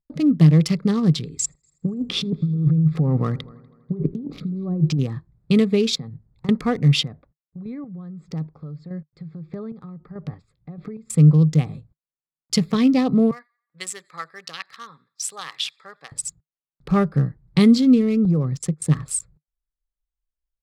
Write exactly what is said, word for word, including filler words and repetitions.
developing better technologies. We keep moving forward. With each new idea, innovation, and partnership, we're one step closer to fulfilling our purpose every single day. To find out more, visit parker.com slash purpose. Parker, engineering your success.